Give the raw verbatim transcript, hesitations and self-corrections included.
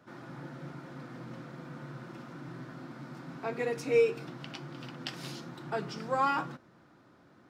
I'm going to take a drop